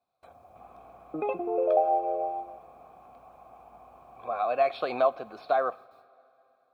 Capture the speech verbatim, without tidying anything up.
Wow, it actually melted the styrofoam.